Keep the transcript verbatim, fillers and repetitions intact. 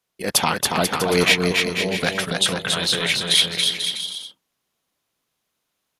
attacked by Croatian War Veterans organizations.